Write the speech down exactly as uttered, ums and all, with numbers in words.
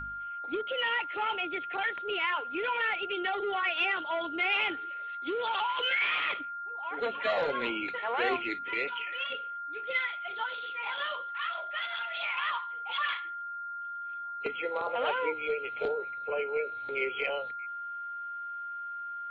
You cannot come and just curse me out. You don't even know who I am, old man. You are old man! Who are you? What's wrong with me, you crazy bitch? You cannot, it's all you can say hello. Ow, come over here, ow, ow. Did your mama not give you any toys to play with when you was young?